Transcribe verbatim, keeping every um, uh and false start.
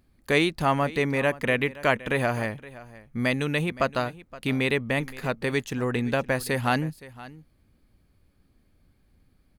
ਕਈ ਥਾਵਾਂ 'ਤੇ ਮੇਰਾ ਕ੍ਰੈਡਿਟ ਘਟ ਰਿਹਾ ਹੈ। ਮੈਨੂੰ ਨਹੀਂ ਪਤਾ ਕਿ ਮੇਰੇ ਬੈਂਕ ਖਾਤੇ ਵਿੱਚ ਲੋੜੀਂਦਾ ਪੈਸੇ ਹਨ।